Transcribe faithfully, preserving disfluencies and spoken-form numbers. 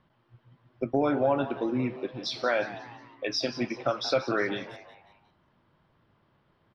The boy wanted to believe that his friend had simply become separated.